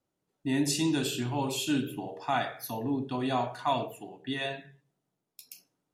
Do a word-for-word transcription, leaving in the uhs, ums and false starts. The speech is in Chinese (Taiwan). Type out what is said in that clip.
年轻的时候是左派，走路都要靠左边